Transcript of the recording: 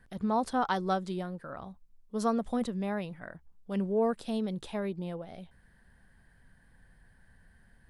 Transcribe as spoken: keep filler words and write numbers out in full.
At Malta, I loved a young girl, was on the point of marrying her, when war came and carried me away.